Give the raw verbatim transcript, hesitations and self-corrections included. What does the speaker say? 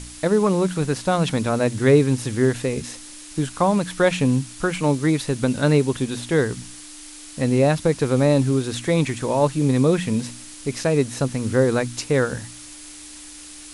Everyone looked with astonishment on that grave and severe face, whose calm expression personal griefs had been unable to disturb, and the aspect of a man who was a stranger to all human emotions excited something very like terror.